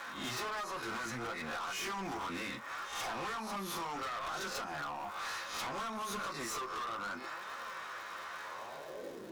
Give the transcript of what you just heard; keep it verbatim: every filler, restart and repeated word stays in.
이제 와서 드는 생각인데 아쉬운 부분이 정우영 선수가 빠졌잖아요. 정우영 선수까지 있었더라면